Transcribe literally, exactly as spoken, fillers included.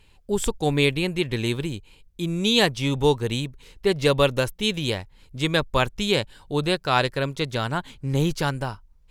उस कामेडियन दी डलीवरी इन्नी अजीबो-गरीब ते जबरदस्ती दी ऐ जे में परतियै उ'दे कार्यक्रम च जाना नेईं चांह्‌दा।